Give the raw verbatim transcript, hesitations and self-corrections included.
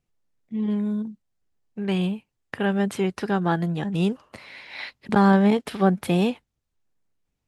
음, 네. 그러면 질투가 많은 연인. 그 다음에 두 번째.